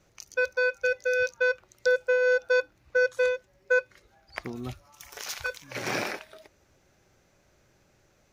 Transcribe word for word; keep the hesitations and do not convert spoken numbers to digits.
सोलह